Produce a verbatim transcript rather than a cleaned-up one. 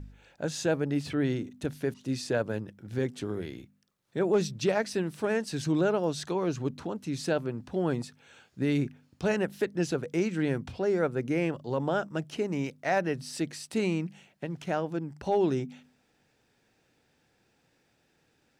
a seventy-three to fifty-seven victory. It was Jackson Francis who led all scorers with twenty-seven points. The Planet Fitness of Adrian player of the game, Lamont McKinney, added sixteen, and Calvin Poley